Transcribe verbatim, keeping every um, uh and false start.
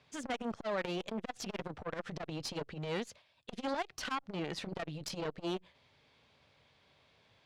This is Megan Cloherty, investigative reporter for W T O P News. If you like top news from W T O P,